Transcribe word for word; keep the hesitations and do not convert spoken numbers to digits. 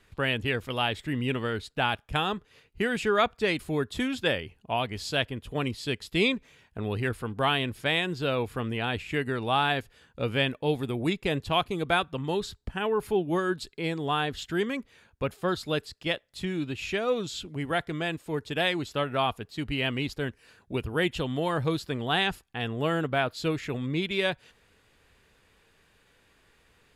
Brand here for Livestream Universe dot com. Here's your update for Tuesday, August second, twenty sixteen, and we'll hear from Brian Fanzo from the iSugar Live event over the weekend talking about the most powerful words in live streaming. But first, let's get to the shows we recommend for today. We started off at two p m Eastern with Rachel Moore hosting Laugh and Learn About Social Media.